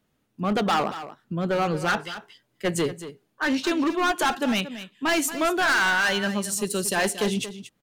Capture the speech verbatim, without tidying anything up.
Manda bala. Manda lá no Zap. Quer dizer, a gente tem um grupo no WhatsApp também. Mas manda aí nas nossas redes sociais que a gente